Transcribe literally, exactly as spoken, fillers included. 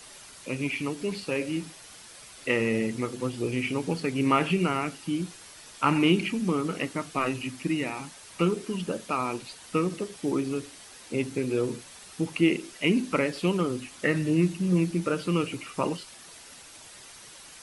a gente não consegue, é, como é que eu posso dizer? A gente não consegue imaginar que a mente humana é capaz de criar tantos detalhes, tanta coisa, entendeu? Porque é impressionante, é muito, muito impressionante. Eu te falo